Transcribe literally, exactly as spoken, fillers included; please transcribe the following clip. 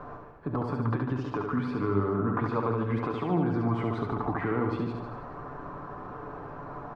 Et dans cette bouteille, qu'est-ce qui t'a plu? C'est le, le plaisir de la dégustation ou les émotions que ça peut procurer aussi?